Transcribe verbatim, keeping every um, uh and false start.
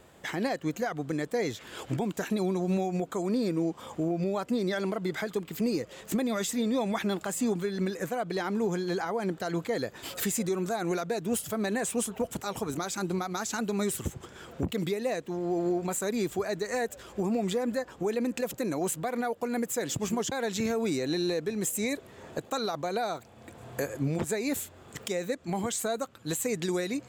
امتحانات ويتلاعبوا بالنتائج وممتحنين ومكونين ومواطنين يعلم ربي بحالتهم كيف نية. ثمانية وعشرين يوم واحنا نقاسيو من الاضراب اللي عملوه الاعوان نتاع الوكاله في سيدي رمضان والعباد وسط فما ناس وصلت وقفت على الخبز ما عادش عندهم ما عادش عندهم ما يصرفوا وكمبيالات ومصاريف واداءات وهموم جامده ولا من تلفتنا وصبرنا وقلنا ما تسالش. مش مشاره الجهويه بالمستير تطلع بلاغ مزيف كاذب ماهوش صادق للسيد الوالي